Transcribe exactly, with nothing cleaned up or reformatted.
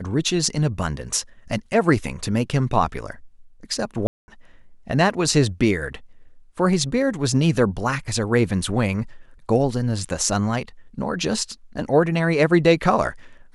riches in abundance, and everything to make him popular, except one, and that was his beard. For his beard was neither black as a raven's wing, golden as the sunlight, nor just an ordinary everyday color,